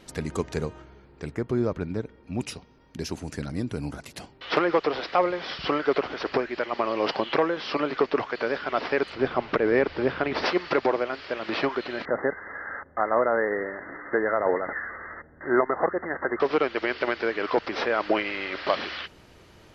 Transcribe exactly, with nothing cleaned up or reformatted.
este helicóptero del que he podido aprender mucho de su funcionamiento en un ratito. Son helicópteros estables, son helicópteros que se puede quitar la mano de los controles, son helicópteros que te dejan hacer, te dejan prever, te dejan ir siempre por delante en la misión que tienes que hacer a la hora de, de llegar a volar. Lo mejor que tiene este helicóptero, independientemente de que el cockpit sea muy fácil.